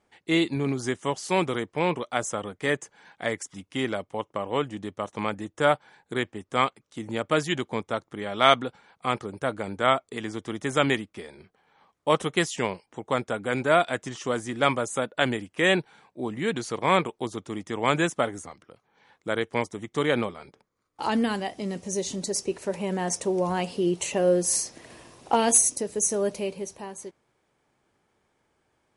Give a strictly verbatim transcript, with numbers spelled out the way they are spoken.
et nous nous efforçons de répondre à sa requête, a expliqué la porte-parole du département d'État, répétant qu'il n'y a pas eu de contact préalable entre Ntaganda et les autorités américaines. Autre question, pourquoi Ntaganda a-t-il choisi l'ambassade américaine au lieu de se rendre aux autorités rwandaises, par exemple? La réponse de Victoria Noland. I'm not in a position to speak for him as to why he chose us to facilitate his passage.